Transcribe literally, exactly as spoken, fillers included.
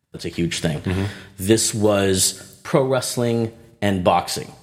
That's a huge thing. Mm-hmm. This was pro wrestling and boxing.